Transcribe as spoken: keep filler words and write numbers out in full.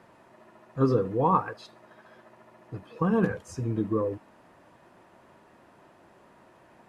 As I watched, the planet seemed to grow